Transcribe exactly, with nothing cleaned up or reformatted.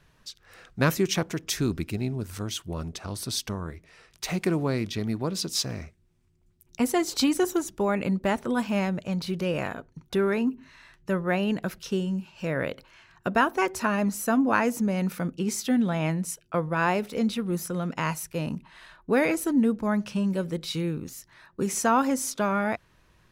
Matthew chapter two, beginning with verse one, tells the story. Take it away, Jamie. What does it say? It says, Jesus was born in Bethlehem in Judea during the reign of King Herod. About that time, some wise men from eastern lands arrived in Jerusalem asking, "Where is the newborn King of the Jews? We saw his star